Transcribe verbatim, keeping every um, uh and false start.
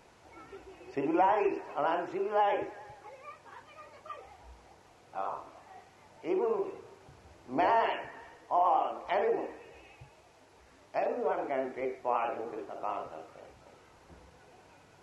civilized or uncivilized. Uh, even man or animal, everyone can take part in this consciousness.